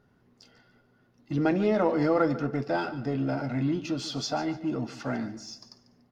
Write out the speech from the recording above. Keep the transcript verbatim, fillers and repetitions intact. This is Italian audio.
Il maniero è ora di proprietà della Religious Society of France.